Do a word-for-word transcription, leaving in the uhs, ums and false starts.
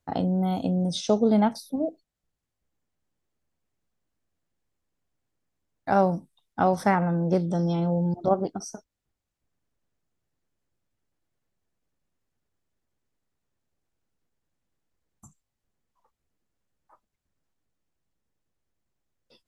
ان ان الشغل نفسه. او او فعلا جدا يعني، والموضوع بيأثر.